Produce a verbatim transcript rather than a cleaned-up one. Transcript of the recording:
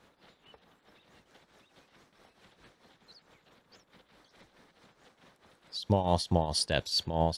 Small, small steps, small